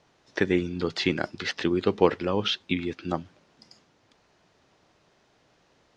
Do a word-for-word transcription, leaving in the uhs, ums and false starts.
Norte de Indochina, distribuido por Laos y Vietnam.